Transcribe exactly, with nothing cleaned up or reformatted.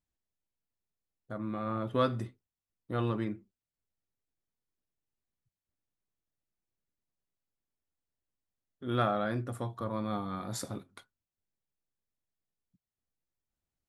لما تودي. يلا بينا. لا لا، انت فكر وانا اسألك.